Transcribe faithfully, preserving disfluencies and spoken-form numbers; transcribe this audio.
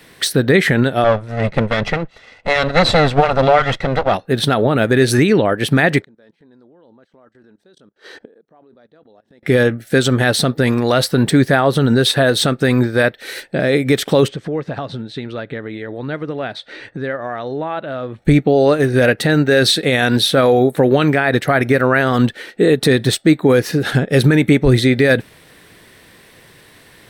edition of the convention, and this is one of the largest, con- well, it's not one of, it is the largest magic convention in the world, much larger than FISM, uh, probably by double. I think uh, FISM has something less than two thousand, and this has something that uh, gets close to four thousand, it seems like, every year. Well, nevertheless, there are a lot of people that attend this, and so for one guy to try to get around uh, to, to speak with as many people as he did,